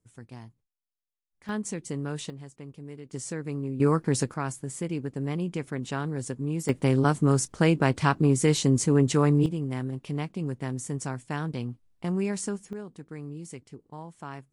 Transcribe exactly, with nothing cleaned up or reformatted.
forget. Concerts in Motion has been committed to serving New Yorkers across the city with the many different genres of music they love most, played by top musicians who enjoy meeting them and connecting with them since our founding, and we are so thrilled to bring music to all five